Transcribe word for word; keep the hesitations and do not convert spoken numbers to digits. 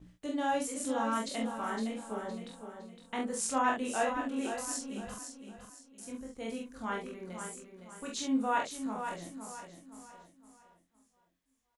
The nose is large and finely formed, and the slightly opened lips sympathetic kindliness, which invites confidence.